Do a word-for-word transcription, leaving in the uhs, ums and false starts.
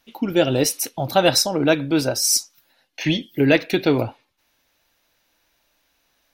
Il coule vers l'est en traversant le lac Bezas, puis le lac Ketawah.